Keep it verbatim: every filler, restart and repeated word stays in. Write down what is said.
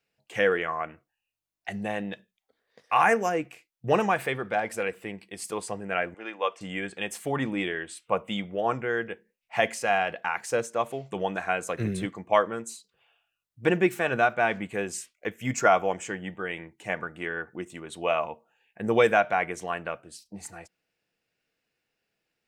carry on. And then I like one of my favorite bags that I think is still something that I really love to use, and it's forty liters, but the Wandered Hexad Access Duffel, the one that has like mm. the two compartments. Been a big fan of that bag because if you travel, I'm sure you bring camper gear with you as well. And the way that bag is lined up is, is nice.